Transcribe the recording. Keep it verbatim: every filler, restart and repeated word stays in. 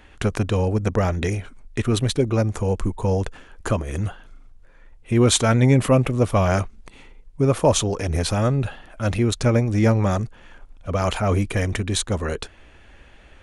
at the door with the brandy, it was Mister Glenthorpe who called, "Come in." He was standing in front of the fire, with a fossil in his hand, and he was telling the young man about how he came to discover it.